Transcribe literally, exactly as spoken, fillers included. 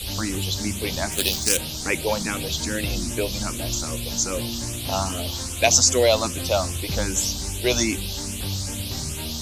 for you was just me putting effort into right going down this journey and building up myself. And so uh, that's a story I love to tell, because really